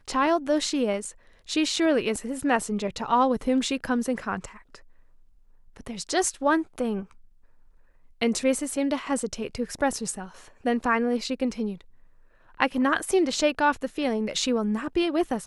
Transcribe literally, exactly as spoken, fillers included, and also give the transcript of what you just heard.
Child though she is, she surely is his messenger to all with whom she comes in contact. But there's just one thing." And Teresa seemed to hesitate to express herself. Then finally she continued, "I cannot seem to shake off the feeling that she will not be with us